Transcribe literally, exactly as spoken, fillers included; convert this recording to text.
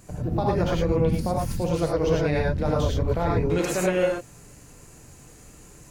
Upadek naszego rolnictwa stworzy zagrożenie dla naszego kraju. My chcemy